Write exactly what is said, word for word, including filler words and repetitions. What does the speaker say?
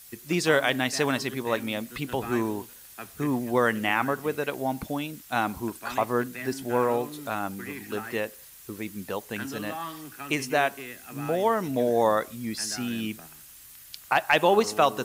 these are, and I say when I say people like me, I'm people who who were enamored with it at one point, um, who've covered this world, um, who've lived it, who've even built things in it, is that more and more you see, I, I've always felt that